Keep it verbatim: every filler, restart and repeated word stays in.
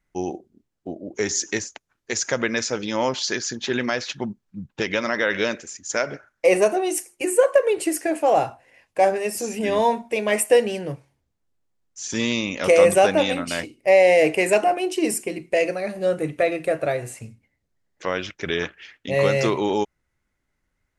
O, o, o- esse, esse, esse Cabernet Sauvignon, eu senti ele mais, tipo, pegando na garganta, assim, sabe? É exatamente, exatamente isso que eu ia falar. O Cabernet Sim. Sauvignon tem mais tanino. Sim, é o Que é tal do tanino, né? exatamente, é, que é exatamente isso, que ele pega na garganta, ele pega aqui atrás, assim. Pode crer. Enquanto É,